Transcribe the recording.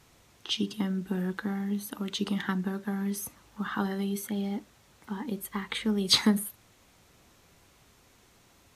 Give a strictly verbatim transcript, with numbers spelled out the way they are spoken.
chicken burgers or chicken hamburgers, or however you say it, but it's actually just